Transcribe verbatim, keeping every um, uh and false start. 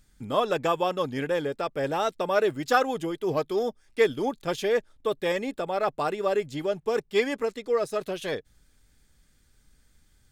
ન લગાવવાનો નિર્ણય લેતા પહેલાં તમારે વિચારવું જોઈતું હતું કે લૂંટ થશે તો તેની તમારા પારિવારિક જીવન પર કેવી પ્રતિકૂળ અસર થશે.